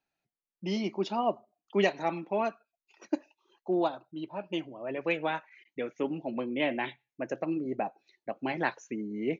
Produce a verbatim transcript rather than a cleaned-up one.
ดีกูชอบกูอยากทำเพราะว่ากูอะมีภาพในหัวไว้แล้วเว้ยว่าเดี๋ยวซุ้มของมึงเนี่ยนะมันจะต้องมีแบบดอกไม้หลากสี